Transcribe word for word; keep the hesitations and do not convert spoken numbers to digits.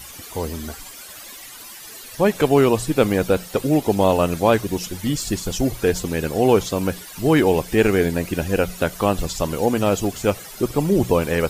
koihimme. Vaikka voi olla sitä mieltä, että ulkomaalainen vaikutus vississä suhteessa meidän oloissamme voi olla terveellinenkin herättää kansassamme ominaisuuksia, jotka muutoin eivät